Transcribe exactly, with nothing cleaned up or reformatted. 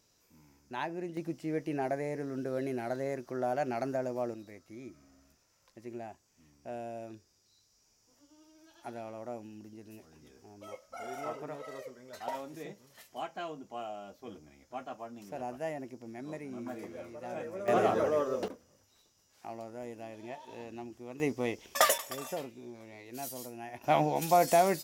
நாகுறிஞ்சி குச்சி வெட்டி நடதேரில் உண்டு பண்ணி நடதேருக்குள்ளால் நடந்த அளவாள் உன் பேத்தி வச்சுங்களா. அது அவளோட முடிஞ்சதுங்க. ஆமாம். அப்புறம் அதை வந்து பாட்டா வந்து பா சொல்லுங்க நீங்கள் பாட்டா பாடுனீங்க சார். அதுதான் எனக்கு இப்போ மெமரி அவ்வளோதான் இதாகுதுங்க. நமக்கு வந்து இப்போ பெருசாக ஒரு என்ன சொல்கிறதுனா ஒன்பது டேப்லெட்